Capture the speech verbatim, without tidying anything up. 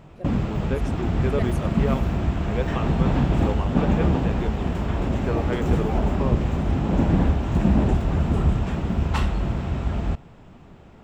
تكست وكده بيبقى فيها حاجات معلومات لو معموله حلو هتعجبني. كذا حاجه كده بحطها.